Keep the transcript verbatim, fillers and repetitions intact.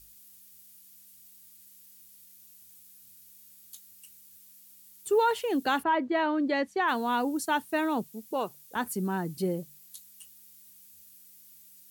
Tuwo shinkafa jẹ́ oúnjẹ tí àwọn Hausa fẹ́ràn púpọ̀ láti máa jẹ.